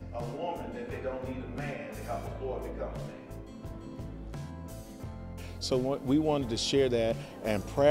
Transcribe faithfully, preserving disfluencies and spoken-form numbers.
a woman that they don't need a man to help a boy become a man. So we wanted to share that and pray.